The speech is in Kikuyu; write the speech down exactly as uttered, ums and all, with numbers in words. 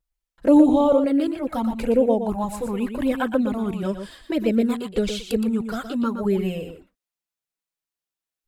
Rũhuho rũnene nĩ rũkamũkĩra rũgongo rwa bũrũri kũrĩa andũ marorio metheme na indo cikĩmunyũka imagwĩre.